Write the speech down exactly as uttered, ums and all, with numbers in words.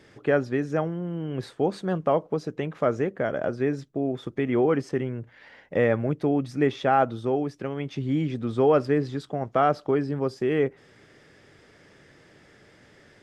Porque às vezes é um esforço mental que você tem que fazer, cara. Às vezes por superiores serem é, muito ou desleixados ou extremamente rígidos, ou às vezes descontar as coisas em você.